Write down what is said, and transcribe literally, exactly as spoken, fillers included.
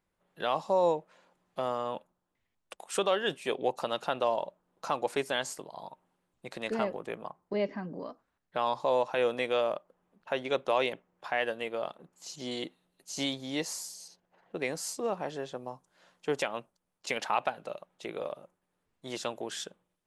然后，嗯、说到日剧，我可能看到看过《非自然死亡》，你肯定看对，过对吗？我也看过。然后还有那个他一个导演拍的那个 G G 一四零四还是什么，就是讲警察版的这个医生故事。